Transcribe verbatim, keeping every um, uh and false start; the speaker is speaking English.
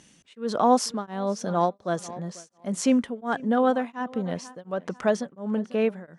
She was all smiles and all pleasantness, and seemed to want no other happiness than what the present moment gave her.